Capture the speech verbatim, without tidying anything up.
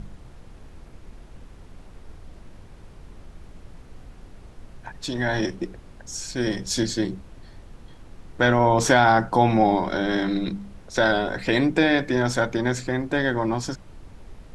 Chinga, y- sí, sí, sí. Pero, o sea, como, em, o sea, gente, tiene, o sea, tienes gente que conoces